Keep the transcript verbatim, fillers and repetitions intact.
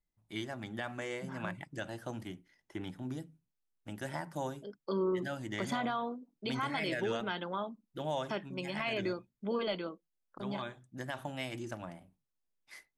Ý là mình đam mê ấy, nhưng mà Vâng. hát được hay không thì thì mình không biết, mình cứ hát thôi, Ừ, đến đâu thì có đến sao thôi. đâu, đi Mình thấy hát là hay để là được. vui mà đúng không? Đúng rồi, Thật, mình mình thấy thấy hay là hay là được, được, vui là được, công đúng nhận. rồi, đến nào không nghe thì đi ra ngoài.